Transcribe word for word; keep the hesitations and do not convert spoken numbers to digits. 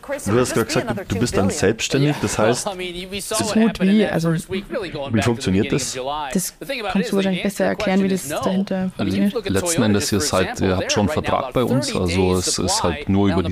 Du hast gerade gesagt, du, du bist dann selbstständig, das heißt... So gut wie, also... Wie funktioniert das? Das kannst du wahrscheinlich besser erklären, wie das dahinter funktioniert. Letzten Endes, ihr seid, ihr habt schon einen Vertrag bei uns, also es ist halt nur über die